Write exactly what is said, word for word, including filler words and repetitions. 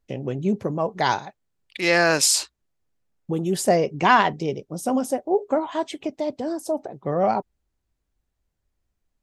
And when you promote God. Yes. When you say God did it, when someone said, oh, girl, how'd you get that done so fast? Girl, I